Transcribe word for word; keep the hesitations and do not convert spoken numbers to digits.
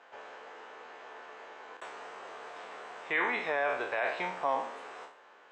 Here we have the vacuum pump